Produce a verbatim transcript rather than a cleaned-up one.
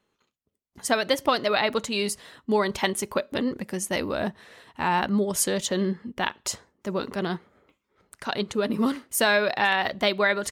So at this point, they were able to use more intense equipment because they were uh, more certain that they weren't going to cut into anyone. So uh, they were able to